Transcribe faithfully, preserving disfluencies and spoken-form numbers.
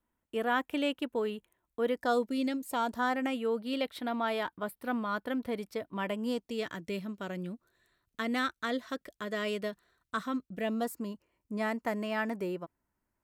ഇറാഖിലേക്കു പോയി ഒരു കൗപീനം സാധാരണ യോഗീലക്ഷണമായ വസ്ത്രം മാത്രം ധരിച്ച് മടങ്ങിയെത്തിയ അദ്ദേഹം പറഞ്ഞു, അന അൽ ഹഖ് അതായത് അഹം ബ്രഹ്മസ്മി, ഞാൻ തന്നെയാണ് ദൈവം.